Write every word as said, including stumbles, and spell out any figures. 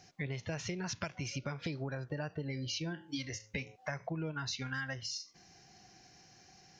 En estas cenas participan figuras de la televisión y el espectáculo nacionales.